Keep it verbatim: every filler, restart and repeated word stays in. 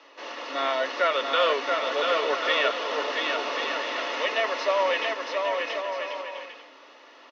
Nah, gotta know, gotta know. four ten, four ten. We never saw, we never saw, we never saw.